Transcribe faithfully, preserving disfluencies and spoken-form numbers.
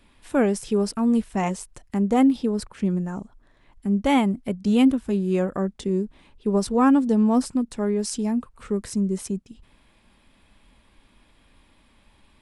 First he was only fast, and then he was criminal. And then, at the end of a year or two, he was one of the most notorious young crooks in the city.